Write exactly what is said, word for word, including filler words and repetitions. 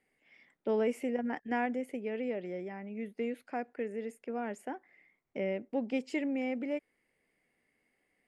Dolayısıyla ne- neredeyse yarı yarıya, yani yüzde yüz kalp krizi riski varsa e, bu geçirmeye bile